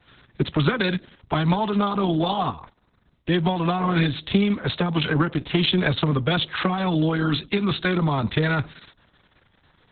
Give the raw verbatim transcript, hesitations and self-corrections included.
It's presented by Maldonado Law. Dave Maldonado and his team established a reputation as some of the best trial lawyers in the state of Montana.